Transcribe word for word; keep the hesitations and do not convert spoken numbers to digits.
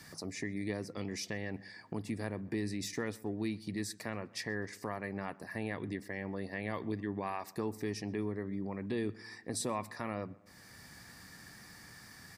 I'm sure you guys understand once you've had a busy, stressful week, you just kind of cherish Friday night to hang out with your family, hang out with your wife, go fish and do whatever you want to do. And so I've kind of